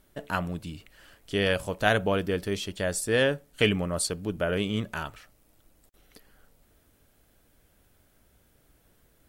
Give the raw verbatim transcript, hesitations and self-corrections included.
عمودی که خب طرح بال دلتای شکسته خیلی مناسب بود برای این امر.